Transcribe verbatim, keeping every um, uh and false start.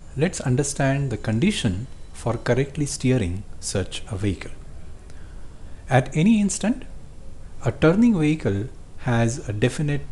Let's understand the condition for correctly steering such a vehicle. At any instant, a turning vehicle has a definite